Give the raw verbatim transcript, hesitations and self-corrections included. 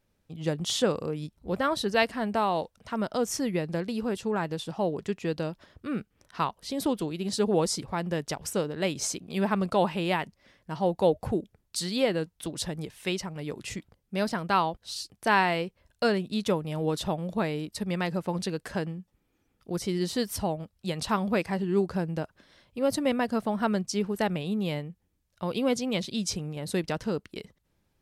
人设而已。我当时在看到他们二次元的例会出来的时候，我就觉得嗯好，新宿主一定是我喜欢的角色的类型，因为他们够黑暗，然后够酷，职业的组成也非常的有趣。没有想到在二零一九年我重回催眠麦克风这个坑，我其实是从演唱会开始入坑的。因为催眠麦克风他们几乎在每一年哦，因为今年是疫情年，所以比较特别，